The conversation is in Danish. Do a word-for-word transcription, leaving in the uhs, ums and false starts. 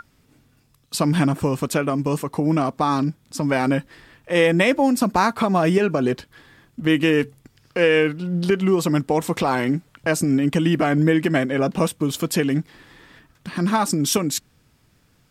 som han har fået fortalt om, både fra kone og barn, som værende. Øh, naboen, som bare kommer og hjælper lidt, hvilket øh, lidt lyder som en bortforklaring af sådan en kaliber, en mælkemand eller postbudsfortælling. Han har sådan en sund